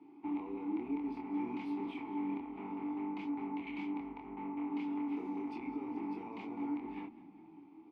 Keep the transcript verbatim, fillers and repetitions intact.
All I need is a good situation. From the teeth of the dark.